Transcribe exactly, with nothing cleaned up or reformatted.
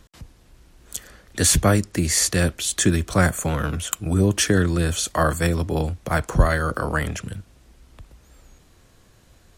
Despite these steps to the platforms, wheelchair lifts are available by prior arrangement.